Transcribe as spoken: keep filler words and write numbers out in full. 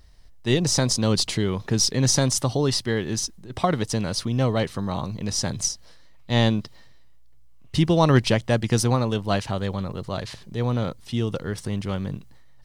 The in a sense know it's true, because in a sense the Holy Spirit is, part of it's in us. We know right from wrong, in a sense. And people want to reject that because they want to live life how they want to live life. They want to feel the earthly enjoyment.